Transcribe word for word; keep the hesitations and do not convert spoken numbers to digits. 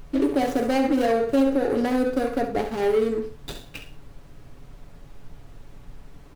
Ni kwa sababu ya upepo unaotoka baharini.